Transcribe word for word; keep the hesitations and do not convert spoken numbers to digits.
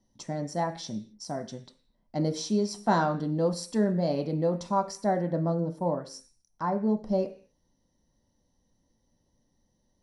Transaction, Sergeant. And if she is found and no stir made and no talk started among the force, I will pay